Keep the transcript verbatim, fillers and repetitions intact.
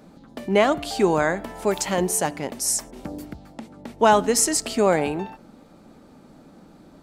Now cure for ten seconds. While this is curing,